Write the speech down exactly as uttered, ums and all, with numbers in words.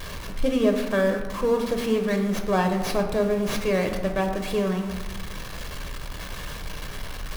Pity of her cooled the fever in his blood and swept over his spirit to the breath of healing.